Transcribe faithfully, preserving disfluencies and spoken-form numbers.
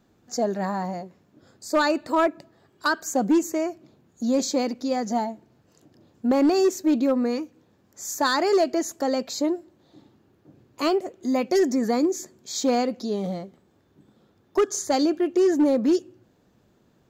चल रहा है। सो आई थॉट आप सभी से ये शेयर किया जाए। मैंने इस वीडियो में सारे latest collection and latest designs share किए हैं। कुछ सेलिब्रिटीज़ ने भी